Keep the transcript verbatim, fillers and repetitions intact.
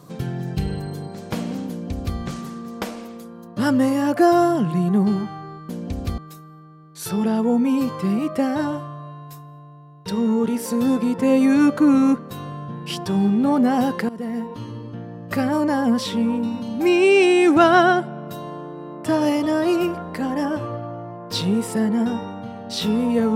雨上がりの空を見ていた。通り過ぎてゆく人の中で悲しみは絶えないから、小さな幸せ